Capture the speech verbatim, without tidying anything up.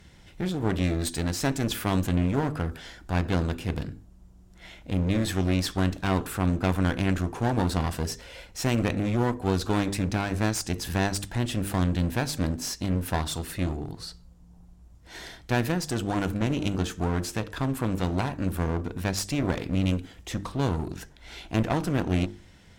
Here's a word used in a sentence from The New Yorker by Bill McKibben. A news release went out from Governor Andrew Cuomo's office saying that New York was going to divest its vast pension fund investments in fossil fuels. Divest is one of many English words that come from the Latin verb vestire, meaning to clothe, and ultimately